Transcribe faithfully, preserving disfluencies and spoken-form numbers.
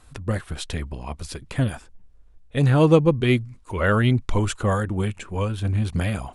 at the breakfast table opposite Kenneth, and held up a big, glaring postcard which was in his mail.